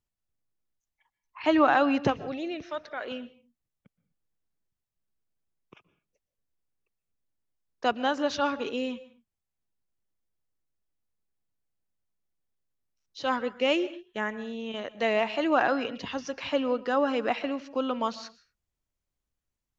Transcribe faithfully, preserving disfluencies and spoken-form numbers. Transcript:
حلو قوي. طب قولي لي الفترة ايه؟ طب نازلة شهر ايه؟ شهر الجاي يعني؟ ده حلو قوي، انت حظك حلو، الجو هيبقى حلو في كل مصر.